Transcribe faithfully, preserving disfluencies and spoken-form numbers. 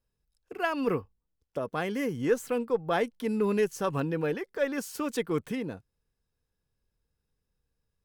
राम्रो! तपाईँले यस रङको बाइक किन्नुहुनेछ भन्ने मैले कहिले सोचेको थिइनँ।